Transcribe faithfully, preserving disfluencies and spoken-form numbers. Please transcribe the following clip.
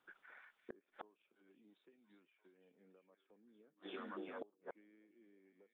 estos incendios en la Amazonía, porque las